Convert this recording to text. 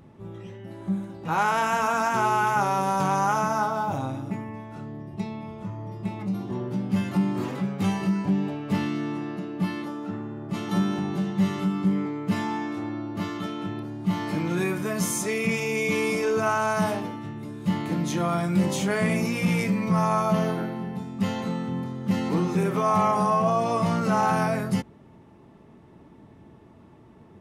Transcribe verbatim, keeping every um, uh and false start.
Ah, can live the sea life, can join the trademark. We'll live our whole lives